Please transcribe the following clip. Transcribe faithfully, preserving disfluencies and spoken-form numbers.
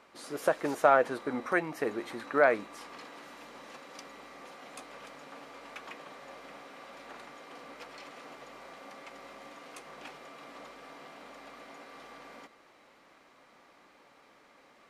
So the second side has been printed, which is great.